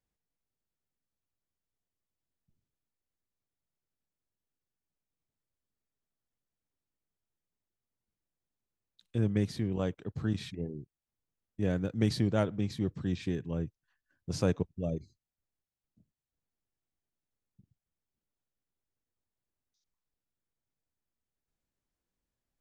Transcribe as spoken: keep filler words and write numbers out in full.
And it makes you like appreciate. Yeah, and that makes you that makes you appreciate like the cycle of life.